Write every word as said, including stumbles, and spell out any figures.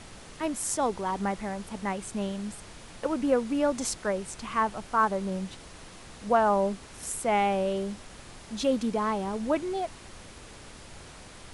I'm so glad my parents had nice names. It would be a real disgrace to have a father named, well, say, Jedediah, wouldn't it?